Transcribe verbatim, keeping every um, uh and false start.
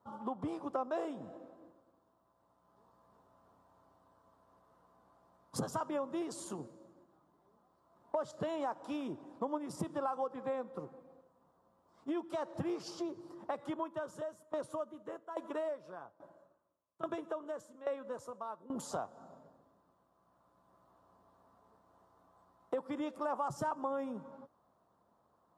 no bingo também. Vocês sabiam disso? Pois tem aqui no município de Lagoa de Dentro. E o que é triste é que muitas vezes pessoas de dentro da igreja também estão nesse meio dessa bagunça. Eu queria que levasse a mãe